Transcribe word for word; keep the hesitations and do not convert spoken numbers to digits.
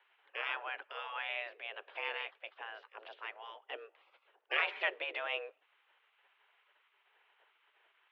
I would always be in a panic because I'm just like, well, I'm, I should be doing